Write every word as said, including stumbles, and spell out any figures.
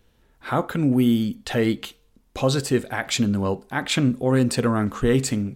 How can we take positive action in the world, action oriented around creating